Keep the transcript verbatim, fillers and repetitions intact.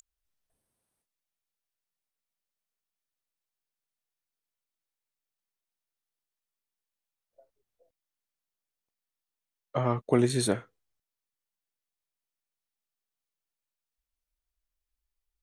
Ah, ¿cuál es esa?